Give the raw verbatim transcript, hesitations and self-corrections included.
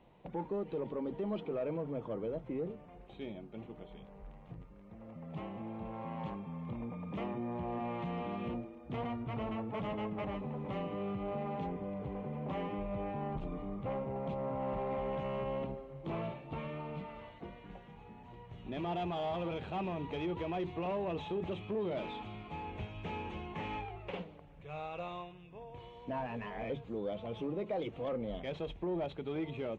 A poco te lo prometemos que lo haremos mejor, ¿verdad, Fidel? Sí, em penso que sí. Anem ara amb l'Albert Hammond, que diu que mai plou al sud d'Esplugues. Nada, nada, Esplugues, al sur de Califòrnia. Què és Esplugues, que t'ho dic jo?